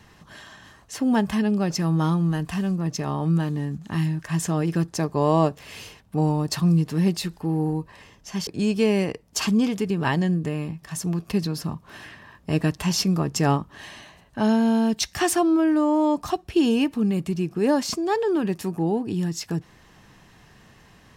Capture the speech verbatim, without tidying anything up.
속만 타는 거죠. 마음만 타는 거죠. 엄마는 아유 가서 이것저것 뭐 정리도 해주고 사실 이게 잔일들이 많은데 가서 못 해줘서 애가 타신 거죠. 아, 축하 선물로 커피 보내드리고요. 신나는 노래 두 곡 이어지거든요.